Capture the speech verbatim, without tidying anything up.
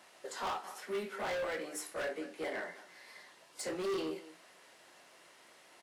the top three priorities for a beginner. To me,